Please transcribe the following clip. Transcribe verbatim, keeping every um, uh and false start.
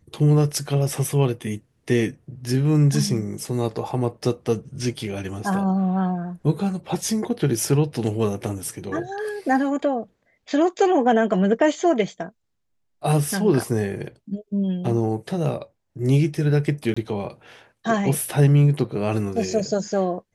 友達から誘われて行って、自分うん。自身その後ハマっちゃった時期がありましあた。あ、僕はあの、パチンコというよりスロットの方だったんですけああ、ど、なるほど。スロットの方がなんか難しそうでした。あ、そうでなんか。すね。うん。あの、ただ、握ってるだけっていうよりかは、はい。押すタイミングとかがあるので、そうそうそうそう。